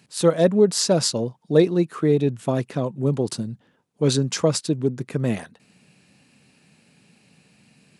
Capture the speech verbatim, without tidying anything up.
Sir Edward Cecil, lately created Viscount Wimbledon, was entrusted with the command.